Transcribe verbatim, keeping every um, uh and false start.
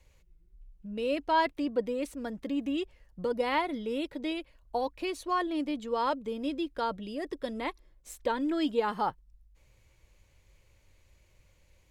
में भारती बदेस मंत्री दी बगैर लेख दे औखे सोआलें दे जोआब देने दी काबलियत कन्नै सटन्न होई गेआ हा!